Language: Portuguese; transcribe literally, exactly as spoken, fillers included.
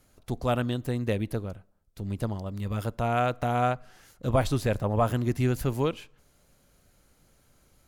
Estou claramente em débito agora. Estou muito a mal. A minha barra está tá abaixo do zero. Está uma barra negativa de favores.